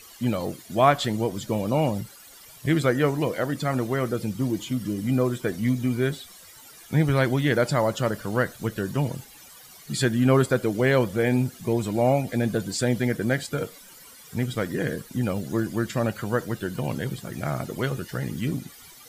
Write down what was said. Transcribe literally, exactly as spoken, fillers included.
you know, watching what was going on. He was like, yo, look, every time the whale doesn't do what you do, you notice that you do this? And he was like, well, yeah, that's how I try to correct what they're doing. He said, do you notice that the whale then goes along and then does the same thing at the next step? And he was like, yeah, you know, we're we're trying to correct what they're doing. They was like, nah, the whales are training you.